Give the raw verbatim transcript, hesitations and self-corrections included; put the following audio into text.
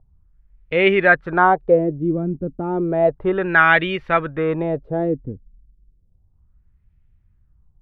एहि रचनाकेँ जीवन्तता मैथिल नारी सब देने छथि।